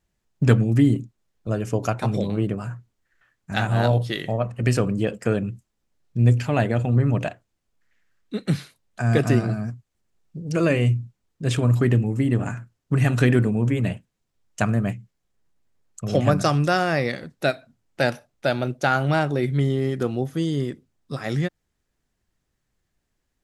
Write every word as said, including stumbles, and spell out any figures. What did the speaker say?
The Movie เราจะโฟกัสกัน ครับผ The ม Movie ดีกว่าอ่าอ่าเพราะโอเคเพราะว่าเอพิโซดมันเยอะเกินนึกเท่าไหร่ก็คงไม่หมดอ่ะอ่าก็จริงอ่าอ่าก็เลยจะชวนคุย The Movie ดีกว่าคุณแฮมเคยดู The Movie ไหนจำได้ไหมของผมคุณแฮมอ่ะมันจำได้แต่แต่แต่มันจางมากเลยมี The Movie หลายเรื่อง